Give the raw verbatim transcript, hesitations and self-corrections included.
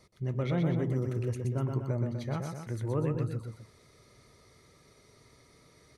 Небажання виділити для сніданку певний час призводить до